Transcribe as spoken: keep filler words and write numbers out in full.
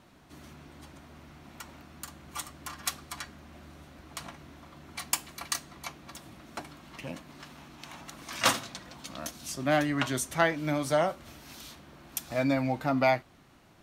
Okay. All right, so now you would just tighten those up, and then we'll come back.